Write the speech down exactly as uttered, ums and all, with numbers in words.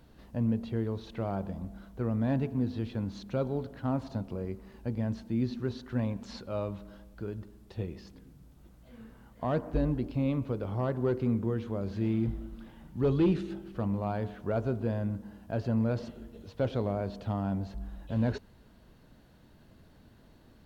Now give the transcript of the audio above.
and material striving. The Romantic musicians struggled constantly against these restraints of good taste. Art then became, for the hard-working bourgeoisie, relief from life rather than, as in less specialized times, an ex-